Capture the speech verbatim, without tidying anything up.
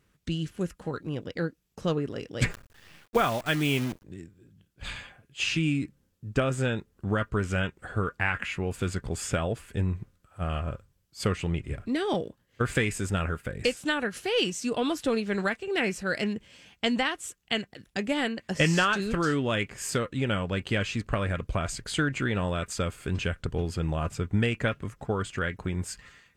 beef with Courtney or Chloe lately? Well, I mean, she doesn't represent her actual physical self in uh, social media. No. Her face is not her face. It's not her face. You almost don't even recognize her. And and that's, and again, astute. And not through like, so you know, like, yeah, she's probably had a plastic surgery and all that stuff, injectables and lots of makeup. Of course, drag queens